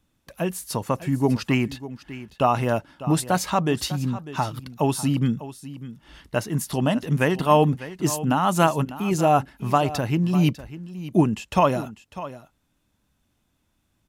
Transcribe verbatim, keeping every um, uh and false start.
als zur Verfügung steht. Daher muss das Hubble-Team hart aussieben. Das Instrument im Weltraum ist NASA und E S A weiterhin lieb und teuer.